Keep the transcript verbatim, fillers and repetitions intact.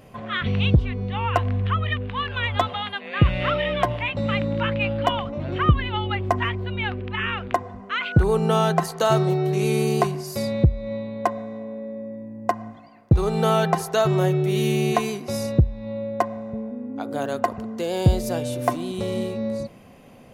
I hate your dog. How would you put my number on the block? How would you not take my fucking code? How would you always talk to me about? I Do not disturb me, please. Do not disturb my peace. I got a couple things I should fix.